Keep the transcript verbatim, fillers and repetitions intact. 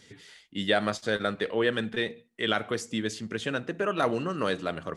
y ya más adelante, obviamente el arco de Steve es impresionante, pero la uno no es la mejor